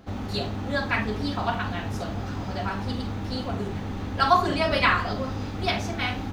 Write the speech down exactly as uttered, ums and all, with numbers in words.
เกี่ยวเรื่องกันคือพี่เขาก็ทำงานส่วนของเขาแต่ว่าพี่พี่คนอื่นเราก็คือเรียกไปด่าแล้วก็เนี่ยใช่ไหม